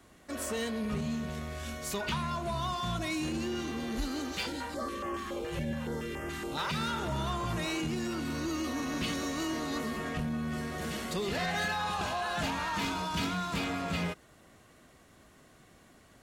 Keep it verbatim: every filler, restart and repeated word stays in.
Me, so I want you. I want you to let it all out.